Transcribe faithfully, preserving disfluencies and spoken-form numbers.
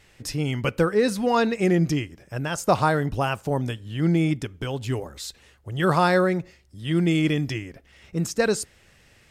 team, but there is one in Indeed, and that's the hiring platform that you need to build yours. When you're hiring, you need Indeed. Instead of